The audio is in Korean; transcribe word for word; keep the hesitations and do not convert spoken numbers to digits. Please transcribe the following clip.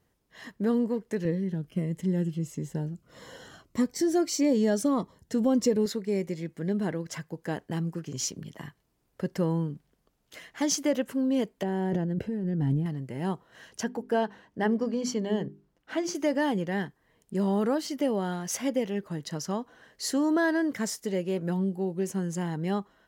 명곡들을 이렇게 들려드릴 수 있어서. 박춘석 씨에 이어서 두 번째로 소개해드릴 분은 바로 작곡가 남국인 씨입니다. 보통 한 시대를 풍미했다라는 표현을 많이 하는데요. 작곡가 남국인 씨는 한 시대가 아니라 여러 시대와 세대를 걸쳐서 수많은 가수들에게 명곡을 선사하며